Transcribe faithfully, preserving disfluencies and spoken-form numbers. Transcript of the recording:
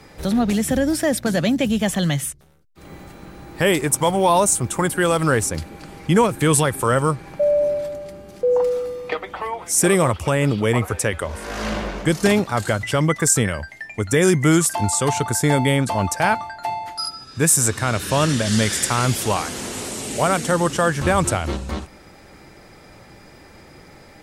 Los móviles se reduce después de veinte gigas al mes. Hey, it's Bubba Wallace from twenty-three eleven Racing. You know what feels like forever? Sitting on a plane waiting for takeoff. Good thing I've got Chumba Casino. With daily boost and social casino games on tap, this is the kind of fun that makes time fly. Why not turbocharge your downtime?